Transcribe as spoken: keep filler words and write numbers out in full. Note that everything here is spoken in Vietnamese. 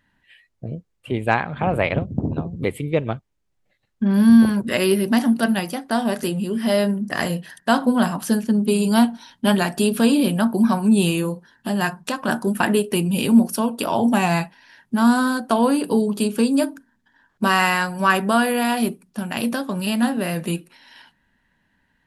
Đấy thì giá cũng khá là rẻ đó, nó để sinh viên mà. Ừm, vậy thì mấy thông tin này chắc tớ phải tìm hiểu thêm, tại tớ cũng là học sinh sinh viên á, nên là chi phí thì nó cũng không nhiều, nên là chắc là cũng phải đi tìm hiểu một số chỗ mà nó tối ưu chi phí nhất. Mà ngoài bơi ra thì hồi nãy tớ còn nghe nói về việc